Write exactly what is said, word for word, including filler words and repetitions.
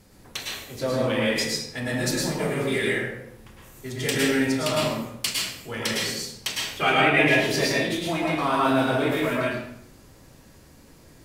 its own waves, and then this point over here is generating its own waves. So I might make that percentage point on the wavefront